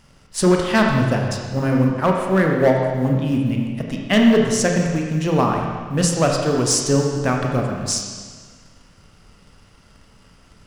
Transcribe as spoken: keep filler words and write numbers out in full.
So it happened that, when I went out for a walk one evening, at the end of the second week in July, Miss Lester was still without a governess.